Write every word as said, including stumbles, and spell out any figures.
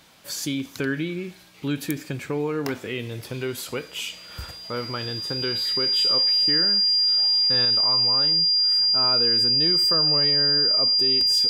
C thirty Bluetooth controller with a Nintendo Switch. I have my Nintendo Switch up here and online. Uh, there's a new firmware update